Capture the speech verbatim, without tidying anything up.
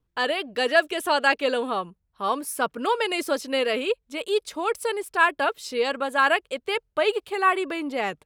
अरे गजब के सौदा केलहुँ हम! हम सपनोमे नहि सोचने रही जे ई छोट सन स्टार्टअप शेयर बजारक एतेक पैघ खेलाड़ी बनि जायत।